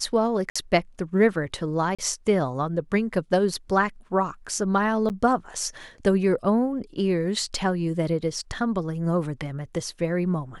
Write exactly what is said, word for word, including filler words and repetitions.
well expect the river to lie still on the brink of those black rocks a mile above us, though your own ears tell you that it is tumbling over them at this very moment.